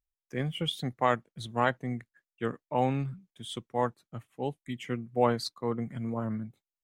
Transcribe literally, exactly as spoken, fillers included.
The interesting part is writing your own to support a full-featured voice coding environment.